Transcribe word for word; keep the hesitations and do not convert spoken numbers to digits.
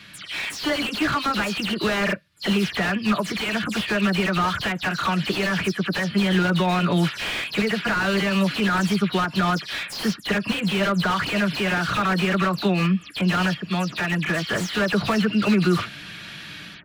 So, jy gaan maar basically oor liefde, maar of dit enige persoon wat deur 'n wagtydperk gaan vir enigiets of dit is in jou loopbaan of jy weet 'n verhouding of finansies of what not, dus druk nie deur op dag eenenveertig gaan daar deurbraak kom en dan is dit maandsplan en dresse. So, toe gooi dit om die boeg.